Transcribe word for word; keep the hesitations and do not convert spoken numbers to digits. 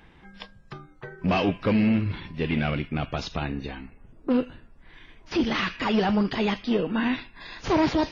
Mbak Ukem jadi nawalik napas panjang. Uh, cilaka lamun kaya kieu mah. Saraswati